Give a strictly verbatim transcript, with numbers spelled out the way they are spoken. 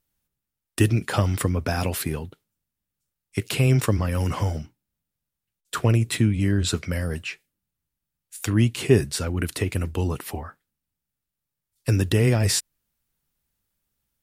didn't come from a battlefield. It came from my own home. twenty-two years of marriage. Three kids I would have taken a bullet for. And the day I